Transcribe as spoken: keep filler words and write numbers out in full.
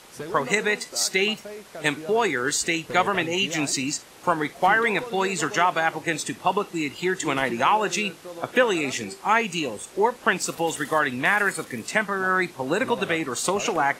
prohibit state employers, state government agencies, from requiring employees or job applicants to publicly adhere to an ideology, affiliations, ideals, or principles regarding matters of contemporary political debate or social act